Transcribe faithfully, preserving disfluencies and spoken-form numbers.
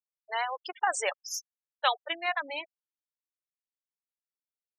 né? O que fazemos? Então, primeiramente,